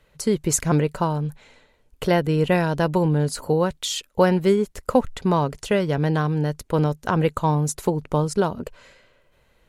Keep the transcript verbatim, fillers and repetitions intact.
typisk amerikan, klädd i röda bomullsshorts och en vit kort magtröja med namnet på något amerikanskt fotbollslag.